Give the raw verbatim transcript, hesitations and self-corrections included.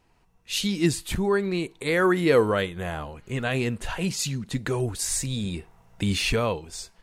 She is touring the area right now, and I entice you to go see these shows.